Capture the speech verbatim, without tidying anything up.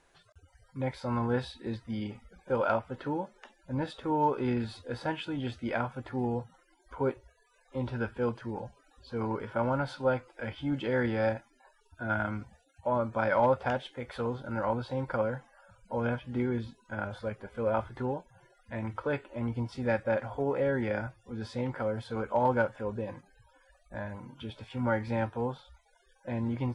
Next on the list is the Fill Alpha tool, and this tool is essentially just the alpha tool put into the fill tool. So if I want to select a huge area um, all, by all attached pixels and they're all the same color, all I have to do is uh, select the Fill Alpha tool and click, and you can see that that whole area was the same color, so it all got filled in. And just a few more examples, and you can